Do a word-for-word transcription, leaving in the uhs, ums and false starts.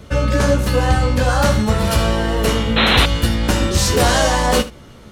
A good friend of mine.